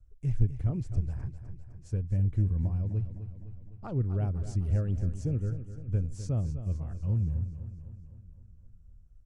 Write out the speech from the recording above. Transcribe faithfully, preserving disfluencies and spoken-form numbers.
"If it comes to that," said Vancouver mildly, "I would rather see Harrington senator than some of our own men."